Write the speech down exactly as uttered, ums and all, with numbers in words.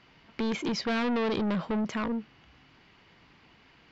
Peace is well known in my hometown.